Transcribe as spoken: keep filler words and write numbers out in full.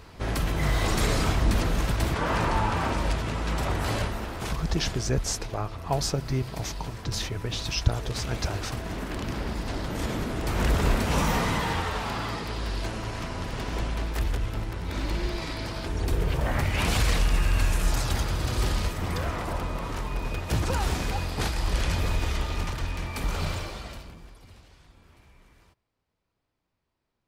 Britisch besetzt waren außerdem aufgrund des Vier-Mächte-Status ein Teil von